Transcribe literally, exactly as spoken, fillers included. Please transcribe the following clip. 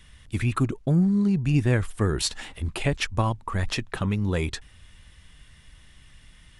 If he could only be there first and catch Bob Cratchit coming late.